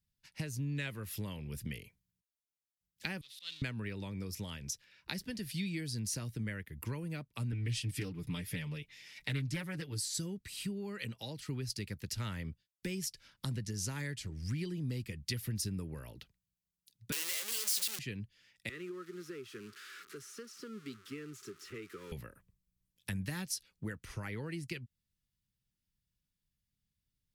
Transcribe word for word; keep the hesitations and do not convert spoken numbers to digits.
has never flown with me. I have a fun memory along those lines. I spent a few years in South America growing up on the mission field with my family, an endeavor that was so pure and altruistic at the time, based on the desire to really make a difference in the world. But in any institution, any organization, the system begins to take over. And that's where priorities get